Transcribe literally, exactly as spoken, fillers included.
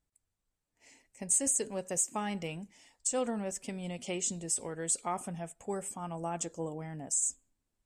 Consistent with this finding, children with communication disorders often have poor phonological awareness.